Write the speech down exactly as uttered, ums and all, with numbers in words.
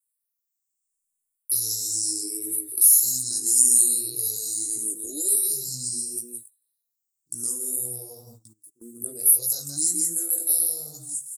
Eh, sí, la vi, eh, como pude y no, no me fue tan bien, la verdad.